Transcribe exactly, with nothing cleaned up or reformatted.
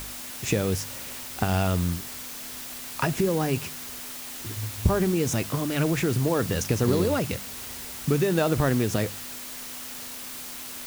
shows. Um, I feel like part of me is like, oh man, I wish there was more of this because I really mm. like it. But then the other part of me is like,